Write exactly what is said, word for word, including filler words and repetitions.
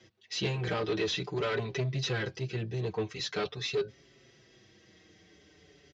Si è in grado di assicurare in tempi certi che il bene confiscato sia